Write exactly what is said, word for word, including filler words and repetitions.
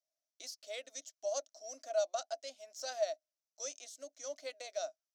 ਇਸ ਖੇਡ ਵਿੱਚ ਬਹੁਤ ਖੂਨ ਖਰਾਬਾ ਅਤੇ ਹਿੰਸਾ ਹੈ। ਕੋਈ ਇਸ ਨੂੰ ਕਿਉਂ ਖੇਡੇਗਾ?